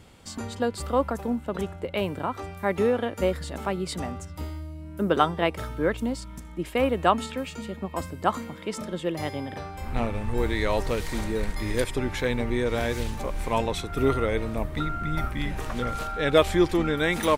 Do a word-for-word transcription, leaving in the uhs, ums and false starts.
sloot strookartonfabriek De Eendracht haar deuren wegens een faillissement. Een belangrijke gebeurtenis die vele Damsters zich nog als de dag van gisteren zullen herinneren. Nou, dan hoorde je altijd die, uh, die heftrucks heen en weer rijden. Vooral als ze terugreden, dan piep, piep, piep. Ja. En dat viel toen in één klap